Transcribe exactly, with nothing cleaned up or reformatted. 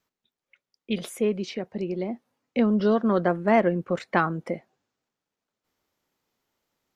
Il sedici aprile è un giorno davvero importante.